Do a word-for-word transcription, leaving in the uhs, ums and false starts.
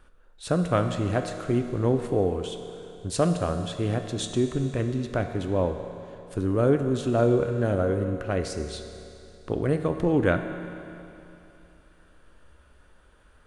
Sometimes he had to creep on all fours, and sometimes he had to stoop and bend his back as well, for the road was low and narrow in places. But when it got broader,